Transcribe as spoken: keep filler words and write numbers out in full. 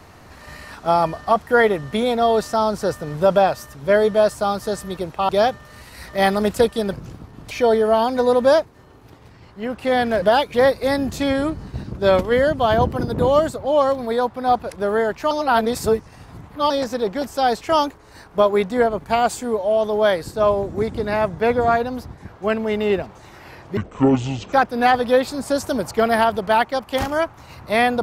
Um, upgraded B and O sound system, the best, very best sound system you can get. And let me take you in the, show you around a little bit. You can back it into the rear by opening the doors, or when we open up the rear trunk on these, so not only is it a good sized trunk, but we do have a pass-through all the way, so we can have bigger items when we need them. Because it's got the navigation system, it's going to have the backup camera and the